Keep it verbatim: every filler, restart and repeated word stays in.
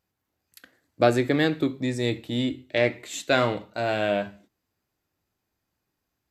Basicamente o que dizem aqui é que estão a